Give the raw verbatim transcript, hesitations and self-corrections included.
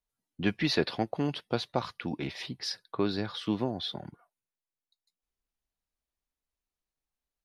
Depuis cette rencontre, Passepartout et Fix causèrent souvent ensemble.